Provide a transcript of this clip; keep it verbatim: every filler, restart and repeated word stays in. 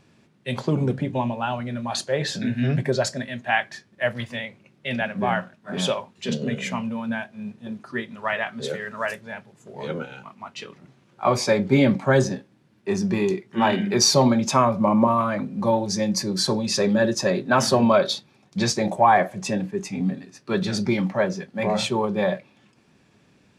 including the people I'm allowing into my space, mm-hmm. because that's going to impact everything in that environment. Yeah. Right. So just yeah. making sure I'm doing that and, and creating the right atmosphere yeah. and the right example for yeah, my, my children. I would say being present is big. Mm-hmm. Like, it's so many times my mind goes into, so when you say meditate, not so much just in quiet for ten to fifteen minutes, but just being present, making right. sure that